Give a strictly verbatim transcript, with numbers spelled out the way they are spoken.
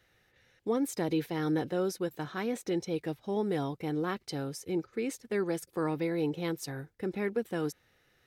One study found that those with the highest intake of whole milk and lactose increased their risk for ovarian cancer compared with those